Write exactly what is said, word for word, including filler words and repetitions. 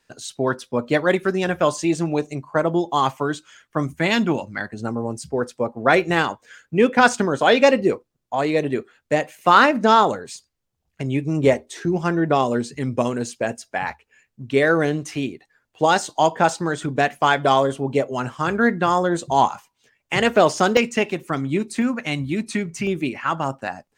Sportsbook. Get ready for the N F L season with incredible offers from FanDuel, America's number one sportsbook right now. New customers, all you got to do, all you got to do, bet five dollars and you can get two hundred dollars in bonus bets back, guaranteed. Plus, all customers who bet five dollars will get one hundred dollars off N F L Sunday Ticket from YouTube and YouTube T V. How about that?